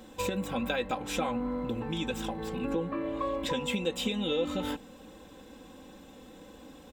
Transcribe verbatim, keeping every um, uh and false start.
深藏在岛上浓密的草丛中，成群的天鹅和